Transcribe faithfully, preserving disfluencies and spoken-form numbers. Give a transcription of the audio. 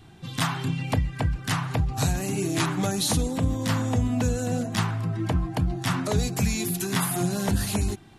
Hij het my sonde uit liefde vergeet.